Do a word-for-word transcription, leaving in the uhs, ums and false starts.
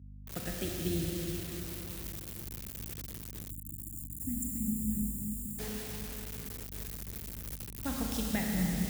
ปกติดีใครจะไปรู้ล่ะว่าเขาคิดแบบนั้น